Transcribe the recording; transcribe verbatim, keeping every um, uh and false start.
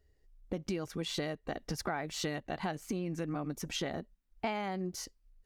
that deals with shit, that describes shit, that has scenes and moments of shit. And